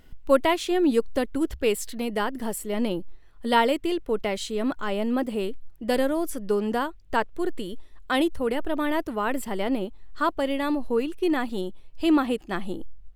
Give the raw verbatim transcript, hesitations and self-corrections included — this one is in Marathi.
पोटॅशियमयुक्त टूथपेस्टने दात घासल्याने लाळेतील पोटॅशियम आयनमध्ये दररोज दोनदा तात्पुरती आणि थोड्या प्रमाणात वाढ झाल्याने हा परिणाम होईल की नाही हे माहित नाही.